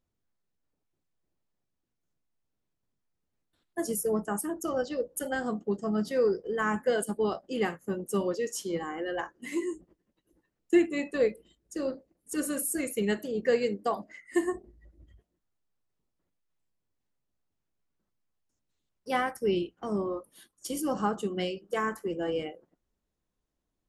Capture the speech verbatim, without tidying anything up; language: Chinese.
那其实我早上做的就真的很普通的，就拉个差不多一两分钟我就起来了啦。对对对，就就是睡醒的第一个运动。压腿，呃，其实我好久没压腿了耶。